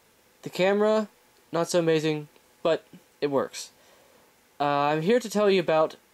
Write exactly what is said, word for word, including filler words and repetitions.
The camera, not so amazing, but it works. Uh, I'm here to tell you about